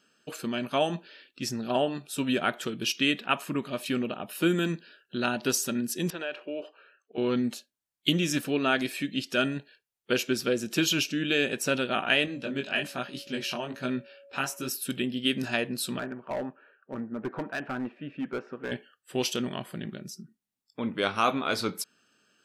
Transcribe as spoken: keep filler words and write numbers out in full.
auch für meinen Raum, diesen Raum, so wie er aktuell besteht, abfotografieren oder abfilmen, lade das dann ins Internet hoch und in diese Vorlage füge ich dann beispielsweise Tische, Stühle et cetera ein, damit einfach ich gleich schauen kann, passt es zu den Gegebenheiten zu meinem Raum und man bekommt einfach eine viel, viel bessere Vorstellung auch von dem Ganzen. Und wir haben also